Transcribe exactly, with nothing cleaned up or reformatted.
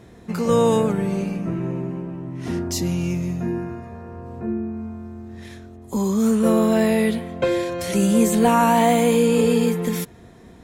Glory to you. Oh Lord, please light the